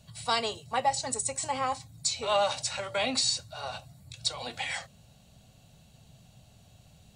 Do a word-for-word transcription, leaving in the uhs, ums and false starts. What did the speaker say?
Funny. My best friend's a six and a half, too. Uh, Tyra Banks, uh, it's our only pair.